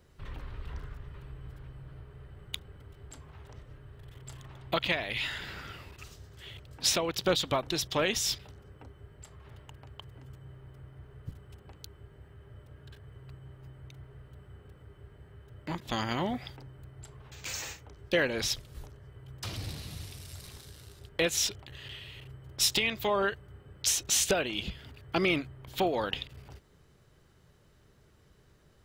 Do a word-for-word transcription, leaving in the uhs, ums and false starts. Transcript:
Okay. So what's special about this place? What the hell? There it is. It's Stanford study. I mean, Ford.